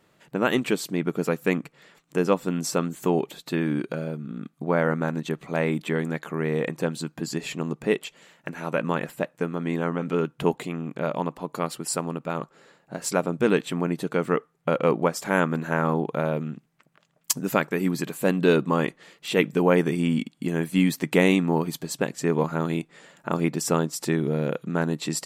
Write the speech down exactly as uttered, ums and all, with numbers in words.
Now that interests me because I think there's often some thought to um, where a manager played during their career in terms of position on the pitch and how that might affect them. I mean, I remember talking uh, on a podcast with someone about uh, Slaven Bilic and when he took over at, uh, at West Ham and how um, the fact that he was a defender might shape the way that he, you know, views the game or his perspective or how he how he decides to uh, manage his